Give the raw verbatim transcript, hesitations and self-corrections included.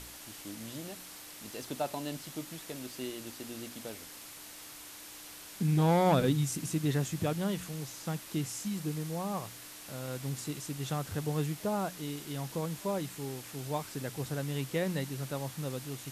plus usine. Est-ce que tu attendais un petit peu plus quand même de ces, de ces deux équipages? Non, euh, c'est déjà super bien. Ils font cinq et six de mémoire. Euh, donc c'est déjà un très bon résultat. Et, et encore une fois, il faut, faut voir que c'est de la course à l'américaine avec des interventions de la voiture de